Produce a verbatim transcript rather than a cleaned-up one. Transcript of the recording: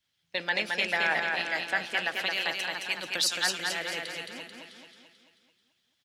Permanece en la, en la estancia, en la feria, la está haciendo personal del área de turismo.